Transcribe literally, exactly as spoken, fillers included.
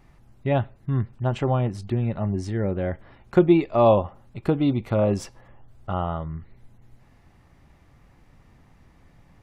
Yeah, hmm, not sure why it's doing it on the zero there. Could be, oh, it could be because, um,